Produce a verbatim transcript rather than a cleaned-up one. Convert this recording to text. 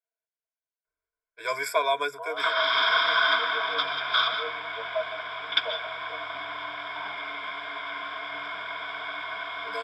Eu já ouvi falar, mas nunca vi.